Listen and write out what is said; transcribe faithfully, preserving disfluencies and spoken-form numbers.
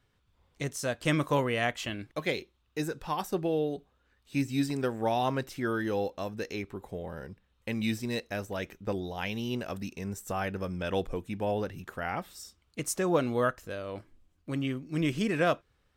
It's a chemical reaction. Okay, is it possible he's using the raw material of the apricorn and using it as, like, the lining of the inside of a metal Pokeball that he crafts? It still wouldn't work, though. When you when you heat it up,